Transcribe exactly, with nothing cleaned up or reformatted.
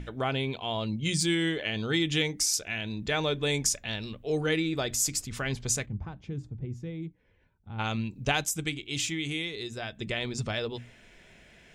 running on Yuzu and Ryujinx and download links and already like sixty frames per second patches for P C. Um, that's the big issue here, is that the game is available